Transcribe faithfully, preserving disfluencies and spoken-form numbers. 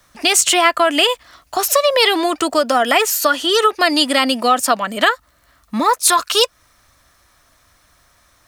fitness ट्र्याकरले कसरी मेरो मुटुको दरलाई सही रूपमा निगरानी गर्छ भनेर म चकित